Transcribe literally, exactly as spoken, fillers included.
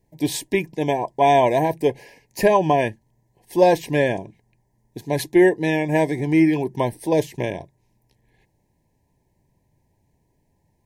to speak them out loud. I have to tell my flesh man. It's my spirit man having a meeting with my flesh man.